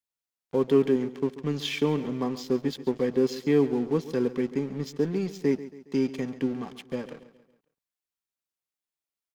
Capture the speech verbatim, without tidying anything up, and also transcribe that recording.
Although the improvements shown among service providers here were worth celebrating, Mister Lee said they can do much better.